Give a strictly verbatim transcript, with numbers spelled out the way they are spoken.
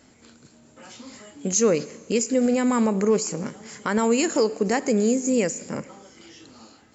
джой если у меня мама бросила она уехала куда то неизвестно